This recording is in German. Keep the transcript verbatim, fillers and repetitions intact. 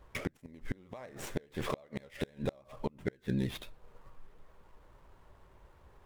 Spitzengefühl weiß, welche Fragen er stellen darf und welche nicht.